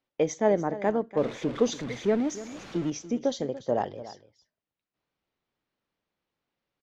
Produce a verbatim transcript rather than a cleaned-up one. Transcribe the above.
Está demarcado por circunscripciones y distritos electorales.